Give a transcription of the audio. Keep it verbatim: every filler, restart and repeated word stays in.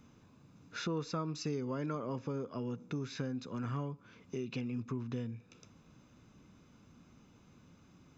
So some say, why not offer our two cents on how it can improve then?